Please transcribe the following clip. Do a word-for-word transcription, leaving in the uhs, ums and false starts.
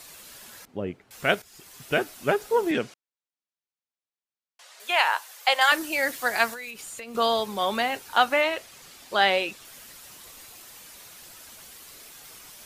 Like, that's, that's, that's gonna be a... Yeah, and I'm here for every single moment of it. Like,